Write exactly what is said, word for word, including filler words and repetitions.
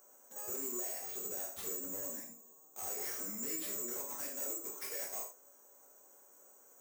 When he left at about two in the morning, I immediately got my notebook out.